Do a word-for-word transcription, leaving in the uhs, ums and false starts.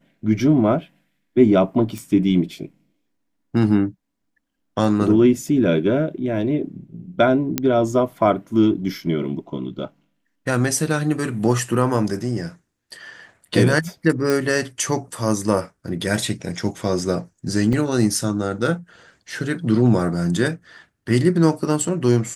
gücüm var ve yapmak istediğim için. Hı hı. Anladım. Dolayısıyla aga yani ben biraz daha farklı düşünüyorum bu konuda. Ya mesela hani böyle boş duramam dedin ya. Evet. Genellikle böyle çok fazla hani gerçekten çok fazla zengin olan insanlarda şöyle bir durum var bence. Belli bir noktadan sonra doyumsuz